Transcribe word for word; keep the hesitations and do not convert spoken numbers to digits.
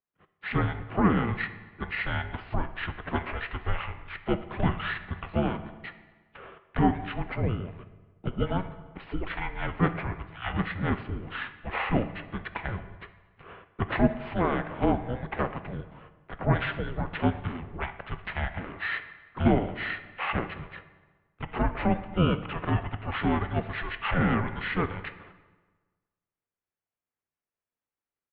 Zijn prayers en seeing the fruits of the protest of Athens up close and violent. During the withdrawal, a woman, a fourteen-year veteran of the U S Air Force, was shot and killed. The Trump flag hung on the Capitol, the graceful rotunda racked of tear-gas, glass shattered. The pro-Trump orb took over the presiding officer's chair in the Senate,